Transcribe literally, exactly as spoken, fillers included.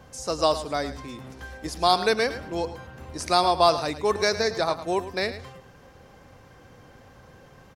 सजा सुनाई थी। इस मामले में वो इस्लामाबाद हाईकोर्ट गए थे, जहां कोर्ट ने